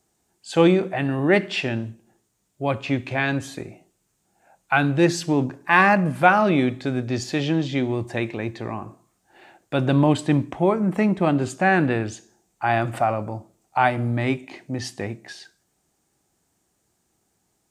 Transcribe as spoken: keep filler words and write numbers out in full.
So you enrichen what you can see. And this will add value to the decisions you will take later on. But the most important thing to understand is, I am fallible. I make mistakes.